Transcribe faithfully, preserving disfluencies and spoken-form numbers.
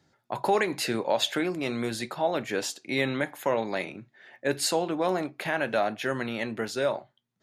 According to Australian musicologist Ian Macfarlane, it sold well in Canada, Germany and Brazil.